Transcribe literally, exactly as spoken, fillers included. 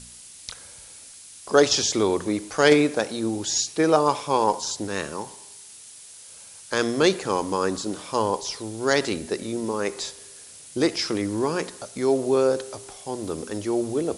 Gracious Lord, we pray that you will still our hearts now and make our minds and hearts ready that you might literally write your word upon them and your will